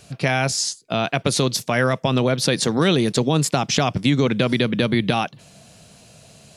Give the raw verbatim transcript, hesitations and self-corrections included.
podcasts, uh, episodes fire up on the website. So really, it's a one-stop shop. If you go to w w w dot